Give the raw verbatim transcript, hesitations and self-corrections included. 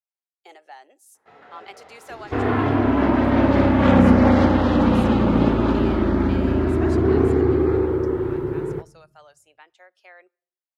in events, um, and to do so under a special guest podcast, also a fellow C Venture, Karen